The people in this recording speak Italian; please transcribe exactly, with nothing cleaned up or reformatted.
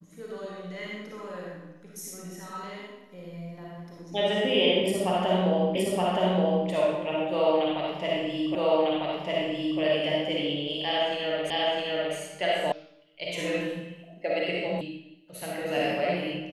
un filo d'olio lì dentro, e un pizzico di sale e la metto così. Guarda, qui mi sono fatta un po', mi sono fatta un po', cioè ho comprato una quantità ridicola, una quantità ridicola di datterini, alla fine l'ho alla fine l'ho messa al forno e ci ho messo praticamente con posso anche usare quelli.